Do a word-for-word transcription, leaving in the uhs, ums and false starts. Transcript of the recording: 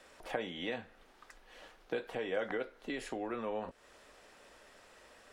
Teie. Det teier godt i solen nå.